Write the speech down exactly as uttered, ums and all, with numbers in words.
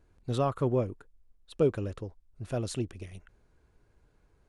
Nazaka woke, spoke a little, and fell asleep again.